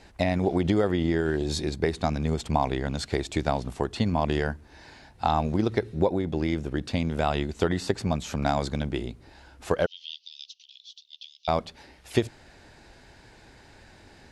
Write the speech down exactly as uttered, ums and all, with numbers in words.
And what we do every year is, is based on the newest model year, in this case two thousand fourteen model year. Um, we look at what we believe the retained value thirty-six months from now is going to be for every vehicle that's produced. We do about fifty